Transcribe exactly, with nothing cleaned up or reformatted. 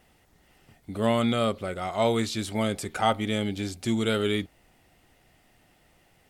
Growing up, like, I always just wanted to copy them and just do whatever they